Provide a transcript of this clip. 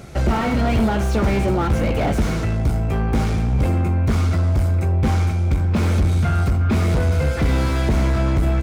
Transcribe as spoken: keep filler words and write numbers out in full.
Five million love stories in Las Vegas.